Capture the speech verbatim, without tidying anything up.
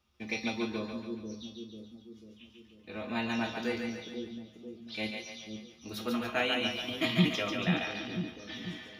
Yung kahit magulo. Pero mahal na mahal ko doon. Kahit gusto ko nang katayin eh. Joke lang.